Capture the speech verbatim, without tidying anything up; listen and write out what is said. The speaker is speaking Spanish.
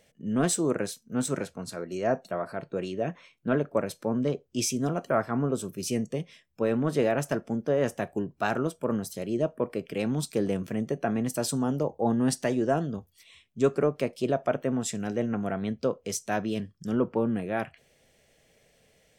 No es su, res- no es su responsabilidad trabajar tu herida, no le corresponde, y si no la trabajamos lo suficiente, podemos llegar hasta el punto de hasta culparlos por nuestra herida porque creemos que el de enfrente también está sumando o no está ayudando. Yo creo que aquí la parte emocional del enamoramiento está bien, no lo puedo negar.